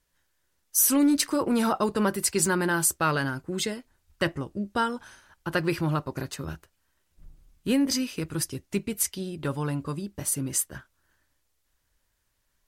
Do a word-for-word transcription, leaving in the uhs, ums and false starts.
Sluníčko u něho automaticky znamená spálená kůže, teplo úpal a tak bych mohla pokračovat. Jindřich je prostě typický dovolenkový pesimista.